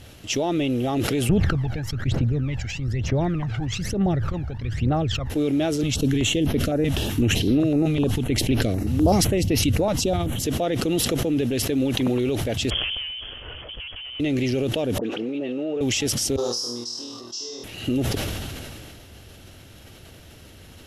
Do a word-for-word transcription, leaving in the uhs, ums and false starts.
Deci oameni, am crezut că putem să câștigăm meciul și în zece oameni, am reușit să marcăm către final și apoi urmează niște greșeli pe care, nu știu, nu, nu mi le pot explica. Asta este situația, se pare că nu scăpăm de blestemul ultimului loc pe acest... Bine îngrijorătoare pentru mine, nu reușesc să, să-mi explic de ce nu